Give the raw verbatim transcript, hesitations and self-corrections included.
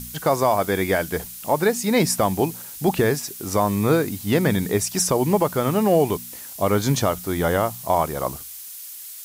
bir kaza haberi geldi. Adres yine İstanbul. Bu kez zanlı Yemen'in eski savunma bakanının oğlu. Aracın çarptığı yaya ağır yaralı.